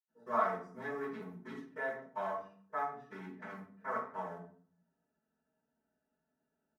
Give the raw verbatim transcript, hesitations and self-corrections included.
Rice, mainly in Bishkek, Osh, Shamshi, and Karakol.